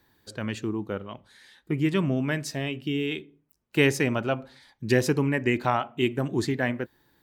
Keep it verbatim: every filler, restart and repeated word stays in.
मैं शुरू कर रहा हूँ। तो ये जो मोमेंट्स हैं कि कैसे, मतलब जैसे तुमने देखा एकदम उसी टाइम पे